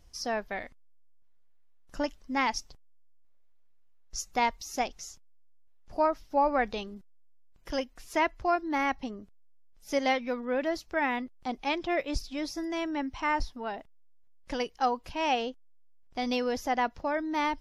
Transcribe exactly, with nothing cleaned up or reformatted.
server. Click Next. Step six. Port forwarding. Click Set Port Mapping. Select your router's brand and enter its username and password. Click OK. Then it will set up port map